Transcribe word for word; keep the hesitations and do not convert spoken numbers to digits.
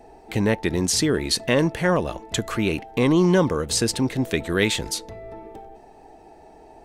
connected in series and parallel to create any number of system configurations.